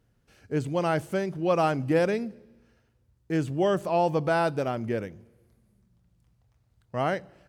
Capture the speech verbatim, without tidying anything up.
is when I think what I'm getting is worth all the bad that I'm getting. Right?